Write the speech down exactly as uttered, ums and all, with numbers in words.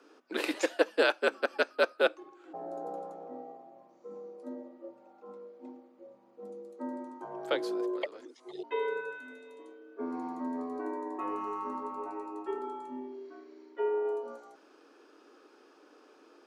Thanks for this, by the way.